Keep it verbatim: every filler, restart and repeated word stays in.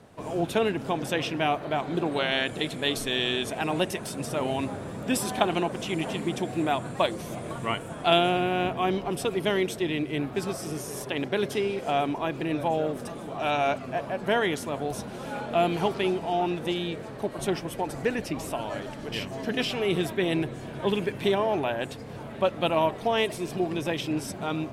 Alternative conversation about, about middleware, databases, analytics, and so on. This is kind of an opportunity to be talking about both. Right. Uh, I'm, I'm certainly very interested in, in businesses and sustainability. Um, I've been involved uh, at, at various levels, um, helping on the corporate social responsibility side, which yeah. traditionally has been a little bit P R-led, but, but our clients and small organizations um,